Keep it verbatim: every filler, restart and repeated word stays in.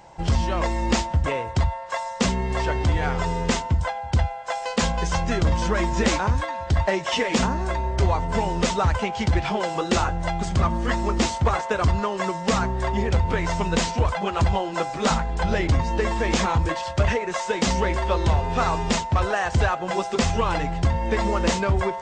For sure, yeah. Check me out. It's still Dre Day, uh, A K. Uh, though I've grown a lot, can't keep it home a lot. Cause when I frequent the spots that I'm known to rock, you hear the bass from the truck when I'm on the block. Ladies, they pay homage, but haters say Dre fell off. How? My last album was The Chronic. They wanna know if